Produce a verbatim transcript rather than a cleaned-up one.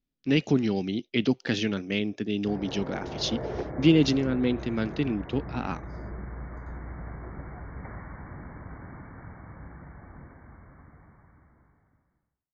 Nei cognomi, ed occasionalmente nei nomi geografici, viene generalmente mantenuto a A.